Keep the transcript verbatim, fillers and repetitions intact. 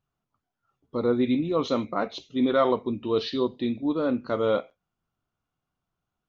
Per a dirimir els empats primarà la puntuació obtinguda en cada